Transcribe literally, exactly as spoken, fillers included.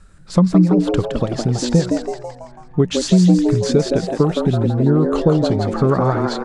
Something else took place instead, which seemed to consist at first in the mere closing of her eyes.